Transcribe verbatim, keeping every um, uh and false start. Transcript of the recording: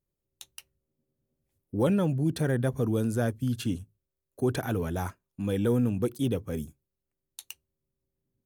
Wannan butar dafa ruwan zafi ce ko ta alwala mai launin baƙi da fari.